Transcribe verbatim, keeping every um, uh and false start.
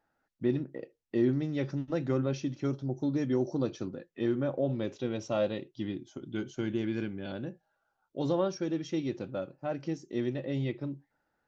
Benim e- evimin yakınında Gölbaşı İlköğretim Okulu diye bir okul açıldı. Evime on metre vesaire gibi sö- söyleyebilirim yani. O zaman şöyle bir şey getirdiler. Herkes evine en yakın